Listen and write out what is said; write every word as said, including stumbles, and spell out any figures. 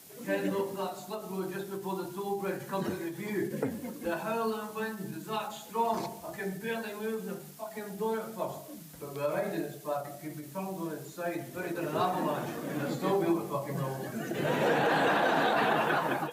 Heading up that slip road just before the toll bridge coming into view. The howling wind is that strong, I can barely move the fucking door at first. But with a ride in its back, it can be turned on its side, buried in an avalanche, and I'll still be able to fucking roll.